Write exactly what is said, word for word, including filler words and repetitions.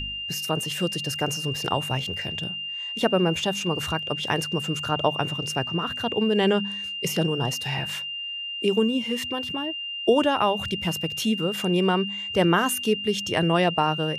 bis zwanzig vierzig das Ganze so ein bisschen aufweichen könnte. Ich habe bei meinem Chef schon mal gefragt, ob ich eins Komma fünf Grad auch einfach in zwei Komma acht Grad umbenenne. Ist ja nur nice to have. Ironie hilft manchmal. Oder auch die Perspektive von jemandem, der maßgeblich die erneuerbare